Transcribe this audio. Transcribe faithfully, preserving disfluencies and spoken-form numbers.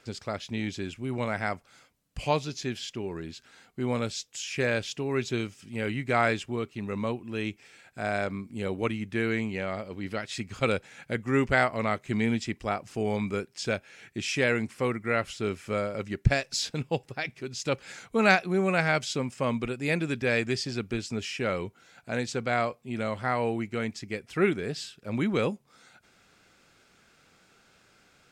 Business Class News is we want to have positive stories. We want to share stories of, you know, you guys working remotely. Um, you know, what are you doing? You know, we've actually got a, a group out on our community platform that uh, is sharing photographs of uh, of your pets and all that good stuff. We want to we want to have some fun, but at the end of the day, this is a business show, and it's about, you know, how are we going to get through this, and we will.